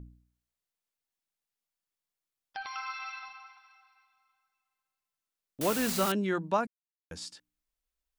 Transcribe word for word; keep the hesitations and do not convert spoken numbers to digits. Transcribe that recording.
What is on your bucket list?